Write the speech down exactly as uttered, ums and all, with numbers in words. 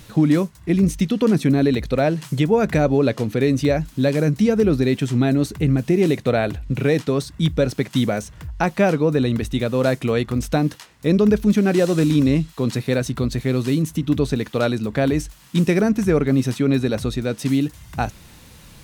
julio, el Instituto Nacional Electoral llevó a cabo la conferencia La garantía de los derechos humanos en materia electoral, retos y perspectivas, a cargo de la investigadora Chloé Constant, en donde funcionariado del I N E, consejeras y consejeros de institutos electorales locales, integrantes de organizaciones de la sociedad civil,